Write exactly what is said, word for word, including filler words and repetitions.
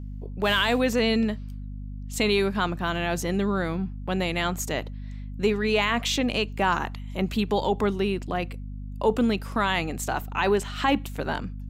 when I was in San Diego Comic-Con and I was in the room when they announced it, the reaction it got and people openly like openly crying and stuff, I was hyped for them.